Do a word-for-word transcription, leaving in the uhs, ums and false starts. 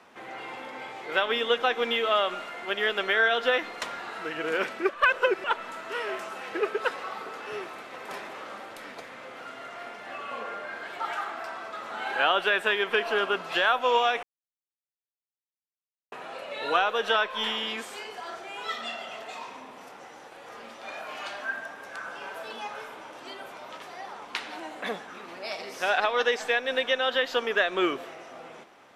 Is that what you look like when you um when you're in the mirror, L J? Look at it. L J taking a picture of the Jabberwocky. Wabba-jockeys. How are they standing again, L J? Show me that move.